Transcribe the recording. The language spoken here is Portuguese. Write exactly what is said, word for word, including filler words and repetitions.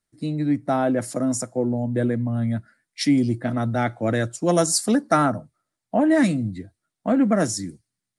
King, Itália, França, Colômbia, Alemanha, Chile, Canadá, Coreia do Sul, elas fletaram. Olha a Índia, olha o Brasil.